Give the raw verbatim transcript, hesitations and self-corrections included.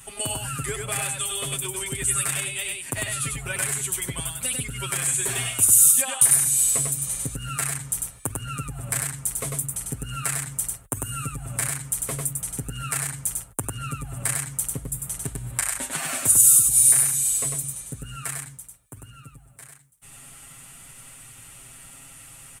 Goodbyes, no other wicked sling A A. Ask you Black History Month. Thank you for listening. Yeah.